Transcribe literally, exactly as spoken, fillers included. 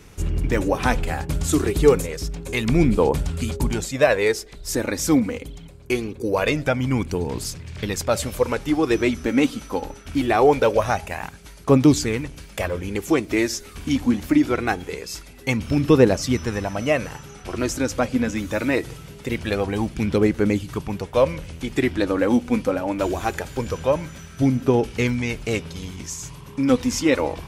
De Oaxaca, sus regiones, el mundo y curiosidades se resume en cuarenta minutos. El espacio informativo de V I P México y La Onda Oaxaca. Conducen Caroline Fuentes y Wilfrido Hernández. En punto de las siete de la mañana. Por nuestras páginas de internet doble u doble u doble u punto v i p mexico punto com y doble u doble u doble u punto la onda oaxaca punto com punto m x. Noticiero.